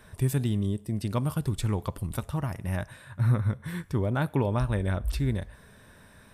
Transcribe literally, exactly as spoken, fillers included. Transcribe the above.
ทฤษฎีนี้จริงๆก็ไม่ค่อยถูกโฉลกกับผมสักเท่าไหร่นะฮะ ถือว่าน่ากลัวมากเลยนะครับชื่อเนี่ย